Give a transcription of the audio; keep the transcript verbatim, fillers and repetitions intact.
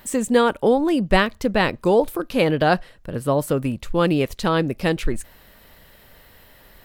This is not only back-to-back gold for Canada, but is also the twentieth time the country's